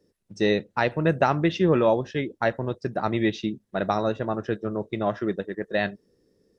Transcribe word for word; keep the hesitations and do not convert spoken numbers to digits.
যে আইফোনের দাম বেশি হলো, অবশ্যই আইফোন হচ্ছে দামি বেশি, মানে বাংলাদেশের মানুষের জন্য কিনা অসুবিধা, সেক্ষেত্রে